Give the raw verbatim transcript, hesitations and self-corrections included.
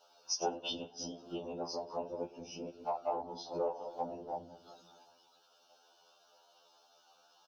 Saint-Pierre est dans un camp de réfugiés à Argos-Lor en Allemagne.